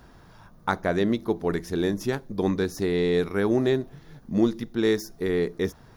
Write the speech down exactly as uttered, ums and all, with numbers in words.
académico por excelencia, donde se reúnen múltiples eh,